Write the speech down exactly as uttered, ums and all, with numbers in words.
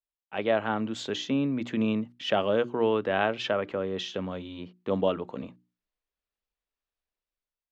اگر هم دوست داشتین میتونین شقایق رو در شبکه‌های اجتماعی دنبال بکنین.